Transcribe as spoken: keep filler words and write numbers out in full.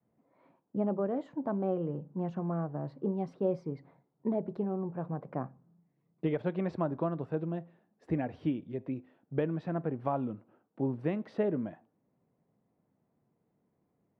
Για να μπορέσουν τα μέλη μιας ομάδας ή μιας σχέσης να επικοινωνούν πραγματικά. Και γι' αυτό και είναι σημαντικό να το θέτουμε στην αρχή, γιατί μπαίνουμε σε ένα περιβάλλον που δεν ξέρουμε